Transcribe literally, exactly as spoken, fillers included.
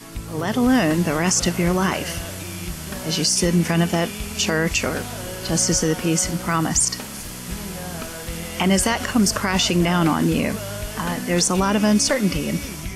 let alone the rest of your life, as you stood in front of that church or justice of the peace and promised. And as that comes crashing down on you, uh, there's a lot of uncertainty, and